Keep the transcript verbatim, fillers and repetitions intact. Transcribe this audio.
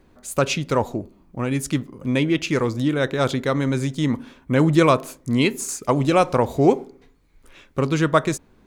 stačí trochu. On je vždycky největší rozdíl, jak já říkám, je mezi tím neudělat nic a udělat trochu, protože pak je